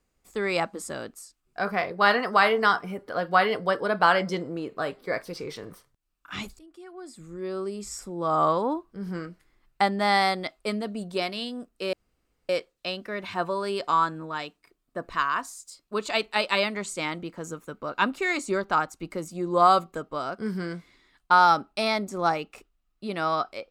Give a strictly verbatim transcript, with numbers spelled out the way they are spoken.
three episodes. Okay, why didn't why did it not hit the, like why didn't what what about it didn't meet like your expectations? I think it was really slow. Mm-hmm. And then in the beginning, it it anchored heavily on like the past, which I, I, I understand because of the book. I'm curious your thoughts because you loved the book. Mm-hmm. Um, and like, you know, it,